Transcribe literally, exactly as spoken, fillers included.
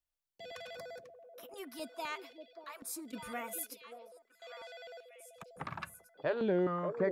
Can you get that? I'm too depressed. Hello.